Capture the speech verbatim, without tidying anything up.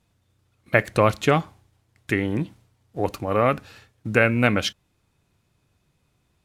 megtartja, tény, ott marad, de nem es